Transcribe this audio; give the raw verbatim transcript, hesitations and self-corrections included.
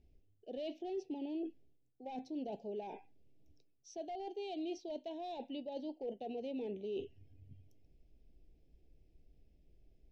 Reference म्हणून वाचून दाखवला। सदावर्ते यांनी स्वतः आपली बाजू कोर्टामध्ये मांडली।